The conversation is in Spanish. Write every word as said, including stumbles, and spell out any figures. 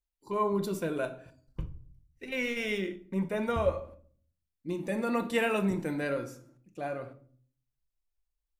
Juego mucho Zelda. Sí, Nintendo. Nintendo no quiere a los nintenderos. Claro.